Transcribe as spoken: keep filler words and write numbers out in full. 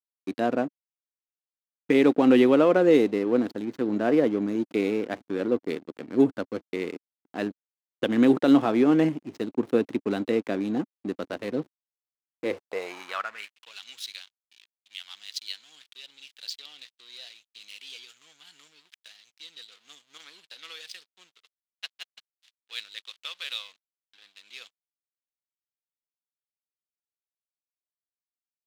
guitarra. Pero cuando llegó la hora de, de bueno, salir secundaria, yo me dediqué a estudiar lo que, lo que me gusta, pues que al, también me gustan los aviones, hice el curso de tripulante de cabina de pasajeros, este, y ahora me dedico a la música. Y mi mamá me decía, no, estudia administración, estudia ingeniería. Y yo, no, ma, no me gusta, entiéndelo, no, no me gusta, no lo voy a hacer, punto. Bueno, le costó, pero lo entendió.